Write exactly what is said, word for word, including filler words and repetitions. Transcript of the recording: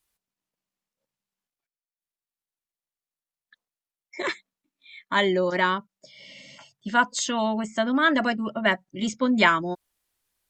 Allora, ti faccio questa domanda, poi tu, vabbè, rispondiamo.